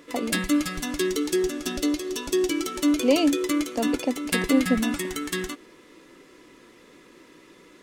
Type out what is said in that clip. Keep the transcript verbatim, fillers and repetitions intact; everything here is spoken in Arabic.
حقيقة. ليه؟ طب كانت كانت ايه وجهة نظرك؟